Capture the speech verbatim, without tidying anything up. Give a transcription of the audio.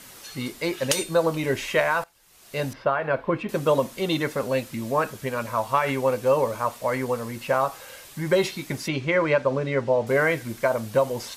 the eight, an eight millimeter shaft inside. Now, of course, you can build them any different length you want, depending on how high you want to go or how far you want to reach out. You basically can see here we have the linear ball bearings. We've got them double